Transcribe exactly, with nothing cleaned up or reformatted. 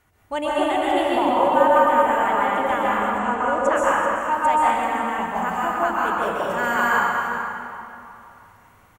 วันนี้คุณอนุทินบอกด้วยว่าเป็นการละลายพฤติกรรมทำความรู้จักเข้าใจการทำงานของพรรคเพื่อความเป็นเอกภาพ